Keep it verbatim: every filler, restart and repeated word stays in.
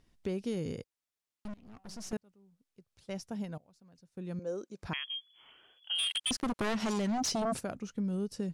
begge, og så sætter du et plaster henover, som altså følger med i pakken. Det skal du gøre halvanden time, før du skal møde til